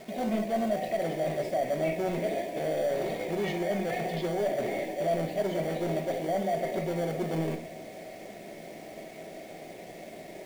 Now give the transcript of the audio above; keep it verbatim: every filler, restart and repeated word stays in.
يكون بإمكاننا نتحرج عند الصعبة، ما يكون خروج الأمة في اتجاه واحد، يعني نخرج هذه المنطقة، لأن أعتقد أنه لابد من